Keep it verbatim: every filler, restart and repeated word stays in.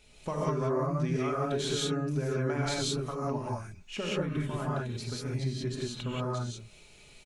Farther on, the eye discerned their massive outline, sharply defined as the hazy distance horizon.